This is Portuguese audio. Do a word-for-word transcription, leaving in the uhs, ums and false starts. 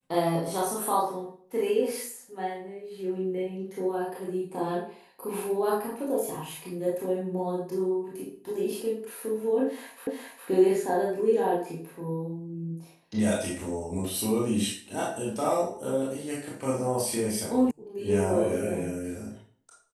Ah, já só faltam três semanas e eu ainda nem estou a acreditar que vou à Capadócia. Acho que ainda estou em modo, tipo: "Belisquem-me, por favor", porque eu devo estar a delirar, tipo, hum, Yeah, tipo, uma pessoa diz: "Ah, e tal, ah, e a Capadócia?" É sempre um dia yeah, yeah, yeah, logo. yeah.